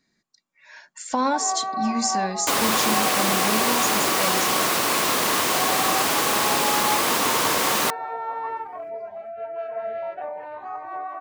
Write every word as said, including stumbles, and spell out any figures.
Fast user switching on Windows is basic.